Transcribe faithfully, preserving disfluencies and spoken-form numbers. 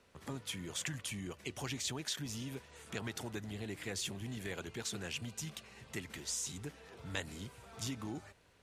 Peinture, sculpture et projections exclusives permettront d'admirer les créations d'univers et de personnages mythiques tels que Sid, Manny, Diego